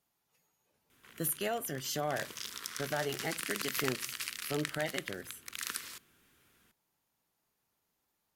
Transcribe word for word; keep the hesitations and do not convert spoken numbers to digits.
The scales are sharp, providing extra defense from predators.